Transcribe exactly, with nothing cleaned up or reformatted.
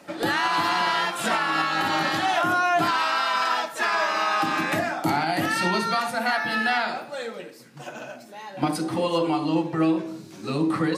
About to call up my little bro, Lil Chris.